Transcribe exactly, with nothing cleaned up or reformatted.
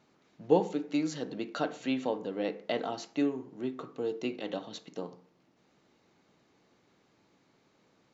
Both victims had to be cut free from the wreck and are still recuperating at the hospital.